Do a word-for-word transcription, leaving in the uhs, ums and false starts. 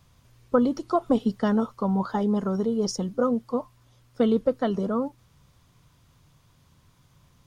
Políticos mexicanos como Jaime Rodríguez "el Bronco", Felipe Calderón,